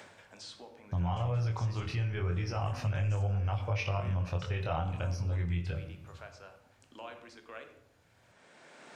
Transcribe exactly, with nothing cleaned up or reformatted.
Normalerweise konsultieren wir über diese Art von Änderungen Nachbarstaaten und Vertreter angrenzender Gebiete.